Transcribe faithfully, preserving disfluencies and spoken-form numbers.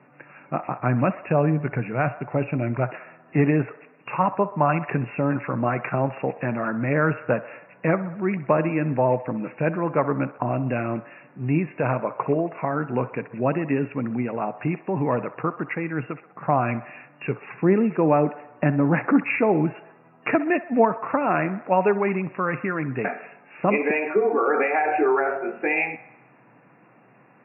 I must tell you, because you asked the question, I'm glad. It is top of mind concern for my council and our mayors that everybody involved from the federal government on down needs to have a cold, hard look at what it is when we allow people who are the perpetrators of crime to freely go out, and the record shows commit more crime while they're waiting for a hearing date. Something in Vancouver, they had to arrest the same